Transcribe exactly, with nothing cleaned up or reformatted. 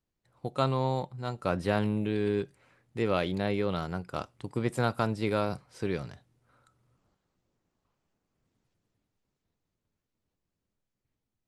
他のなんかジャンルではいないようななんか特別な感じがするよね。